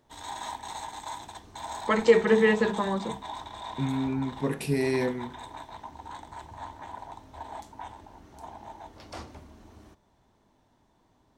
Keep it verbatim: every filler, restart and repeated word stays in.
¿Por qué prefieres ser famoso? Mm, porque,